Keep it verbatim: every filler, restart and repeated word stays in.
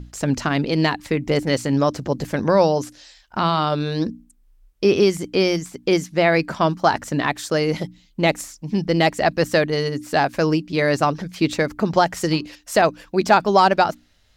some time in that food business in multiple different roles, um, is is is very complex. And actually, next the next episode is uh, for leap year is on the future of complexity. So we talk a lot about